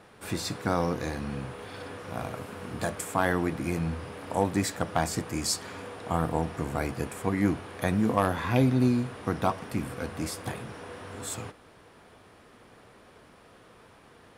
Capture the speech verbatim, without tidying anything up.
physical and uh, that fire within, all these capacities are all provided for you. And you are highly productive at this time also.